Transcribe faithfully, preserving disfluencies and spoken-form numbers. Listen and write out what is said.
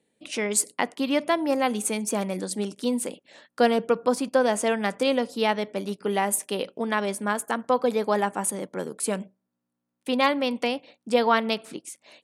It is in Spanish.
Pictures adquirió también la licencia en el dos mil quince, con el propósito de hacer una trilogía de películas que, una vez más, tampoco llegó a la fase de producción. Finalmente, llegó a Netflix,